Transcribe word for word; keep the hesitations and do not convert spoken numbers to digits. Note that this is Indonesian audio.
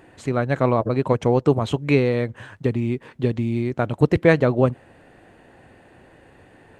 istilahnya kalau apalagi kalau cowok tuh masuk geng, jadi jadi tanda kutip ya jagoan